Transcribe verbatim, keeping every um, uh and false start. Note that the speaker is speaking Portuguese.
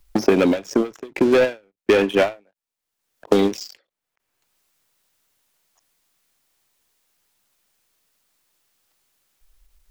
Não sei, ainda mais se você quiser viajar, né, com isso.